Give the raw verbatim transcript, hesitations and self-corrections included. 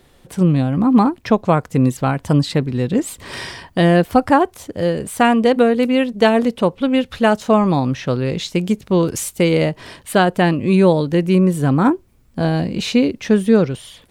Katılmıyorum ama çok vaktimiz var, tanışabiliriz. E, fakat e, sen de böyle bir derli toplu bir platform olmuş oluyor. İşte git bu siteye zaten üye ol dediğimiz zaman e, işi çözüyoruz.